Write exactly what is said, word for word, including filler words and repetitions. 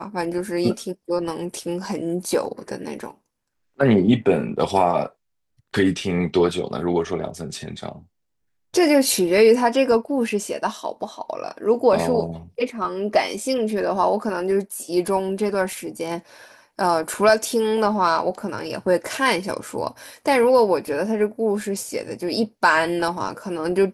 反正就是一那听就能听很久的那种。那你一本的话可以听多久呢？如果说两三千章，这就取决于他这个故事写的好不好了。如果是我哦，非常感兴趣的话，我可能就是集中这段时间，呃，除了听的话，我可能也会看小说。但如果我觉得他这故事写的就一般的话，可能就